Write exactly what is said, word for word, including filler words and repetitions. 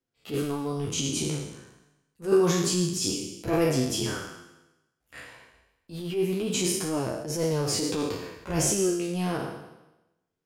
— кивнул он учителю. «Вы можете идти, проводить их». «Ее Величество, — замялся тот, — просило меня